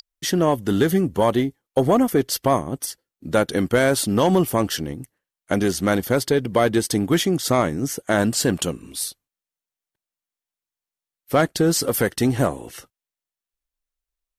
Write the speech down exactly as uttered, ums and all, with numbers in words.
of the living body or one of its parts that impairs normal functioning and is manifested by distinguishing signs and symptoms. Factors affecting health.